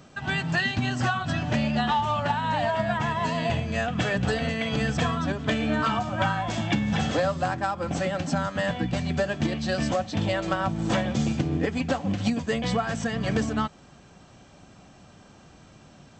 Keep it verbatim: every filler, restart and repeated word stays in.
Everything is going to be alright. Everything, everything is going to be alright. Well, like I've been saying time and again, you better get just what you can, my friend. If you don't, you think twice and you're missing on